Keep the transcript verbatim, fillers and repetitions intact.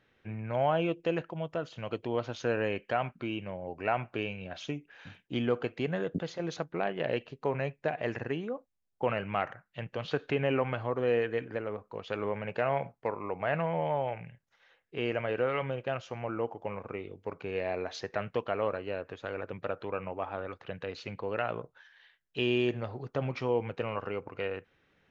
No hay hoteles como tal, sino que tú vas a hacer eh, camping o glamping y así. Y lo que tiene de especial esa playa es que conecta el río con el mar. Entonces tiene lo mejor de, de- de las dos cosas. Los dominicanos, por lo menos, eh, la mayoría de los dominicanos somos locos con los ríos, porque al hacer tanto calor allá, tú sabes que la temperatura no baja de los treinta y cinco grados. Y nos gusta mucho meternos en los ríos porque